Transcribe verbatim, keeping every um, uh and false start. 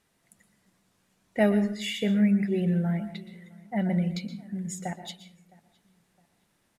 There was a shimmering green light emanating from the statue.